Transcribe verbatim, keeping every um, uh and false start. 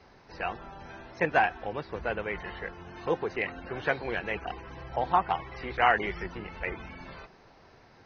翔。现在我们所在的位置是合浦县中山公园内的黄花岗七十二烈士纪念碑。